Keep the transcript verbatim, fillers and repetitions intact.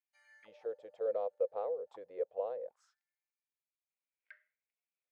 Be sure to turn off the power to the appliance.